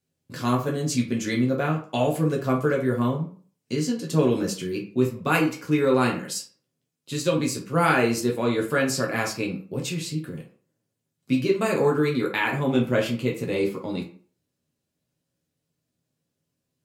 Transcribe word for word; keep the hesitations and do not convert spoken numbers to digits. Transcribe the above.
confidence you've been dreaming about, all from the comfort of your home, isn't a total mystery with Byte clear aligners. Just don't be surprised if all your friends start asking, what's your secret? Begin by ordering your at-home impression kit today for only